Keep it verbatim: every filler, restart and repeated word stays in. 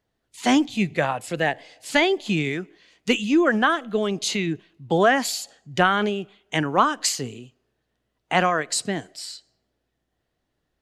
Thank you, God, for that. Thank you that you are not going to bless Donnie and Roxy at our expense.